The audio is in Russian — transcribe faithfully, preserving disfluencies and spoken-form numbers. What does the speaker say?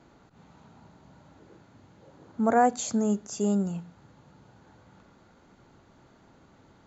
мрачные тени